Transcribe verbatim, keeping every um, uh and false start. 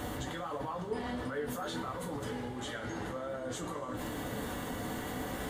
مش كده على بعضه ما ينفعش تعرفوا ما تحبوش يعني. فشكرا.